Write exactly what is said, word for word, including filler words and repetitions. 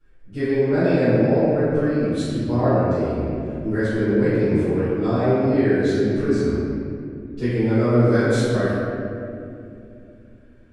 giving many a long reprieves to Barnardine, who has been waiting for it nine years in prison, taking another then striker.